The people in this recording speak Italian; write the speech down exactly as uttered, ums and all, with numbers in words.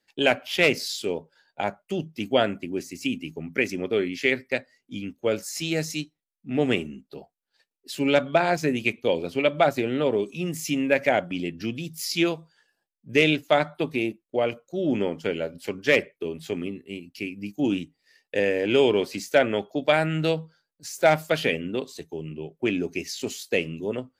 l'accesso a tutti quanti questi siti, compresi i motori di ricerca, in qualsiasi momento. Sulla base di che cosa? Sulla base del loro insindacabile giudizio del fatto che qualcuno, cioè il soggetto insomma, in, in, che, di cui eh, loro si stanno occupando, sta facendo, secondo quello che sostengono,